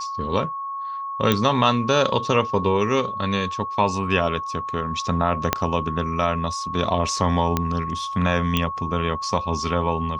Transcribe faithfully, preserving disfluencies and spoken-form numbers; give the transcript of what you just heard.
istiyorlar. O yüzden ben de o tarafa doğru hani çok fazla ziyaret yapıyorum. İşte nerede kalabilirler, nasıl bir arsa mı alınır, üstüne ev mi yapılır yoksa hazır ev alınır